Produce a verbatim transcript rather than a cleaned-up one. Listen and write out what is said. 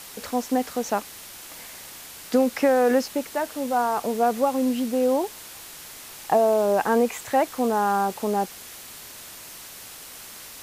transmettre ça. Donc euh, le spectacle, on va, on va voir une vidéo, euh, un extrait qu'on a, qu'on a